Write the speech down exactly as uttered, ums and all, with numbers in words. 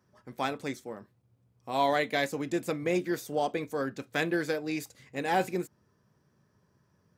and find a place for him. Alright guys, so we did some major swapping for our defenders at least, and as you can see,